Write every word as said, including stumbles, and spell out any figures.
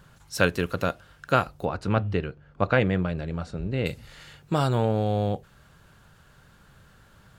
されている方がこう集まっている若いメンバーになりますんで、まああの